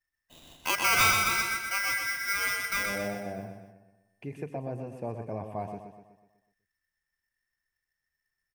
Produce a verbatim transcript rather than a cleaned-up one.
É... O que que você tá mais ansiosa que ela faça?